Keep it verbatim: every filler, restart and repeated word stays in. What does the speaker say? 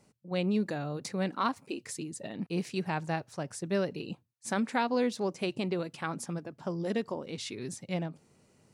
when you go to an off-peak season, if you have that flexibility. Some travelers will take into account some of the political issues in a